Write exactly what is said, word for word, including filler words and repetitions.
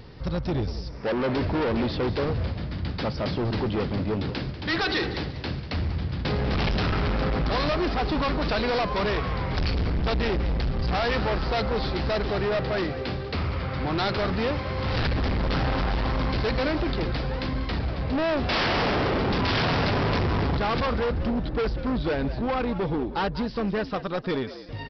पल्लवी को अली सहित शाशुघर को जीवन दिंतु ठीक अच्छे पल्लवी शाशुघर को चलीगला जदि छाई वर्षा को स्वीकार करने मना कर दिए से गारंटी किए डाबर रेड टूथपेस्ट प्रेजेंट्स कुआरी बहु आज संध्या सातटा तीस।